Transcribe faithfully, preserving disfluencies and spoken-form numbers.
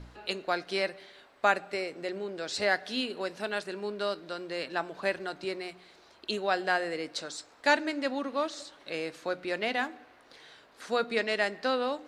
En cualquier parte del mundo, sea aquí o en zonas del mundo donde la mujer no tiene igualdad de derechos. Carmen de Burgos eh, fue pionera, fue pionera en todo.